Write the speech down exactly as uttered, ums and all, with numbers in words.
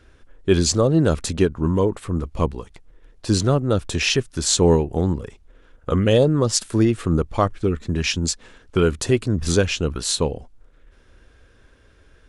It is not enough to get remote from the public. 'Tis not enough to shift the sorrow only. A man must flee from the popular conditions that have taken possession of his soul.